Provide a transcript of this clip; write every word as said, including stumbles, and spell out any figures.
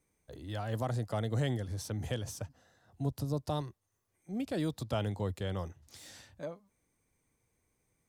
ja ei varsinkaan niin kuin hengellisessä mielessä. Mutta tota, mikä juttu tämä nyt oikein on?